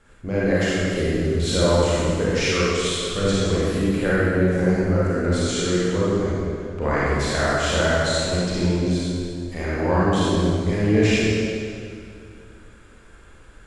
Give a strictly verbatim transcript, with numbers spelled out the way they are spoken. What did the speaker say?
Men extricated themselves from thick shirts. Principally few carried anything but their necessary clothing, blankets, haversacks, canteens, and arms and ammunition.